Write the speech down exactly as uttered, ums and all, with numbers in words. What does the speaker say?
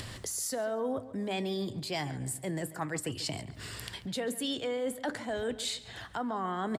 So many gems in this conversation. Josie is a coach, a mom,